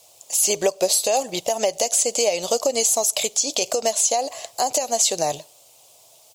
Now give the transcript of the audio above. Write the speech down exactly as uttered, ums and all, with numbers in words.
Ces blockbusters lui permettent d'accéder à une reconnaissance critique et commerciale internationale.